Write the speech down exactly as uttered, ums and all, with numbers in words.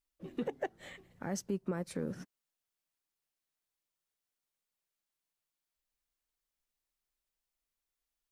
I speak my truth.